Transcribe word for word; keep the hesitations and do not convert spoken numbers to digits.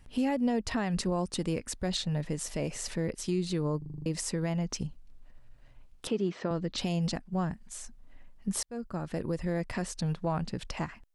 He had no time to alter the expression of his face for its usual grave serenity. Kitty saw the change at once, and spoke of it with her accustomed want of tact.